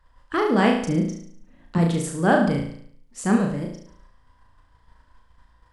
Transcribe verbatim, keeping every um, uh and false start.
I liked it. I just loved it. Some of it.